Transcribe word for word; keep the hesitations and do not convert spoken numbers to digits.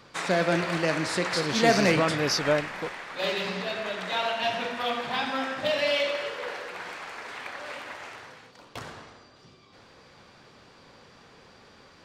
seven, eleven, six, eleven, eight. Run this event. Ladies and gentlemen, gallant effort from Cameron Pilley.